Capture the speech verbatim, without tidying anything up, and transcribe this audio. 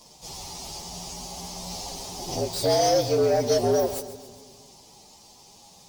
Okay, here we are getting loose.